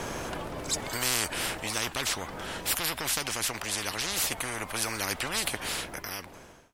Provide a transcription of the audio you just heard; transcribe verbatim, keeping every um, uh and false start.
Mais ils n'avaient pas le choix. Ce que je constate de façon plus élargie, c'est que le président de la République a